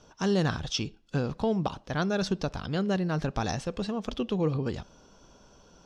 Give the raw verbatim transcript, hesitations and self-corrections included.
allenarci, eh, combattere, andare sul tatami, andare in altre palestre, possiamo fare tutto quello che vogliamo.